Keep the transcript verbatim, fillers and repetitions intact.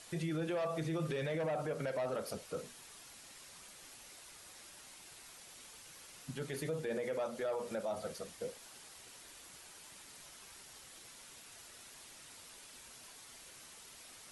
चीज है जो आप किसी को देने के बाद भी अपने पास रख सकते हो, जो किसी को देने के बाद भी आप अपने पास रख सकते हो।